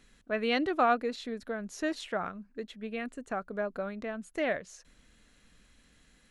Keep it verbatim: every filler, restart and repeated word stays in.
By the end of August, she was grown so strong that she began to talk about going downstairs.